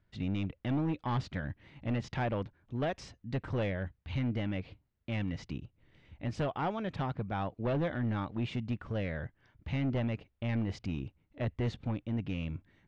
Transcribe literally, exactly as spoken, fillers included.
named Emily Oster, and it's titled Let's Declare Pandemic Amnesty. And so I want to talk about whether or not we should declare pandemic amnesty at this point in the game